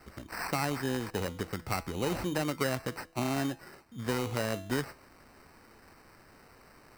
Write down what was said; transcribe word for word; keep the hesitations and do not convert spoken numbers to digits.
sizes, they have different population demographics, and they have this